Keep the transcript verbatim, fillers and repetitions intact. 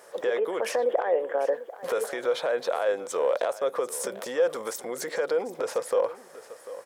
Und ja, geht gut. Wahrscheinlich allen gerade. Das geht wahrscheinlich allen so. Erstmal kurz zu dir. Du bist Musikerin, das hast du auch